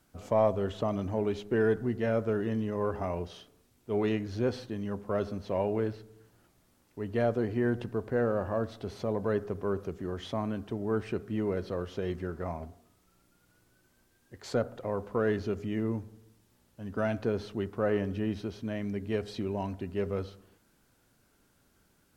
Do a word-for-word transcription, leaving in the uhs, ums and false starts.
Father, Son, and Holy Spirit, we gather in your house, though we exist in your presence always. We gather here to prepare our hearts to celebrate the birth of your Son and to worship you as our Savior God. Accept our praise of you and grant us, we pray in Jesus' name, the gifts you long to give us.